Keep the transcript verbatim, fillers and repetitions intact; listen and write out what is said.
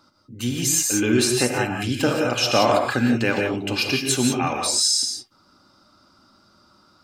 Dies löste ein Wiedererstarken der Unterstützung aus.